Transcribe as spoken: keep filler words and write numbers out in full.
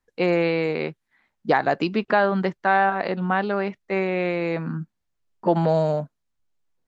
eh, ya, la típica donde está el malo este, mm, como